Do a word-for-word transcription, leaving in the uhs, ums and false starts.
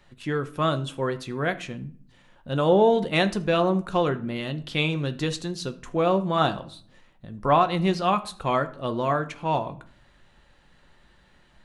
secure funds for its erection, an old antebellum colored man came a distance of twelve miles and brought in his ox cart a large hog.